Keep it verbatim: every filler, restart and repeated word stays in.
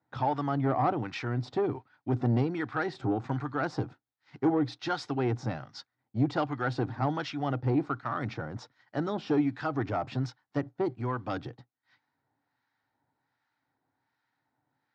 Call them on your auto insurance too, with the Name Your Price tool from Progressive. It works just the way it sounds. You tell Progressive how much you want to pay for car insurance, and they'll show you coverage options that fit your budget.